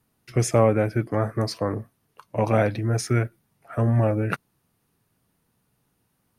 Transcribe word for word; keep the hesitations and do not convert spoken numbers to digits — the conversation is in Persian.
به سعادتت مهناز خانم. آقا علی مثل همون مردای